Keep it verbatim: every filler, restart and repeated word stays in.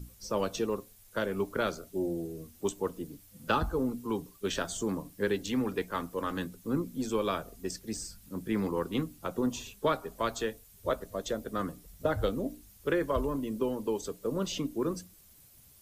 sau a celor care lucrează cu, cu sportivii. Dacă un club își asumă regimul de cantonament în izolare, descris în primul ordin, atunci poate face, poate face antrenament. Dacă nu, reevaluăm din două în două săptămâni și în curând